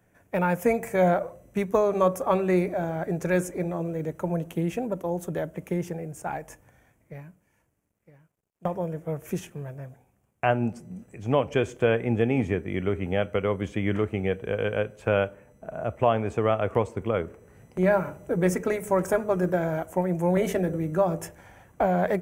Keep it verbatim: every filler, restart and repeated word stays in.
And I think uh, people not only uh, interested in only the communication, but also the application inside. Yeah, yeah. Not only for fishermen. I mean. And it's not just uh, Indonesia that you're looking at, but obviously you're looking at, uh, at uh, applying this around, across the globe. Yeah, basically, for example, the, the, from information that we got, uh,